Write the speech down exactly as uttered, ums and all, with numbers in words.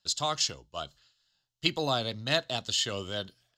his talk show. But people that I met at the show that